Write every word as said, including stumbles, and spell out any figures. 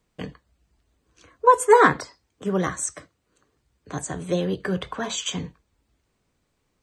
What's that? You will ask. That's a very good question.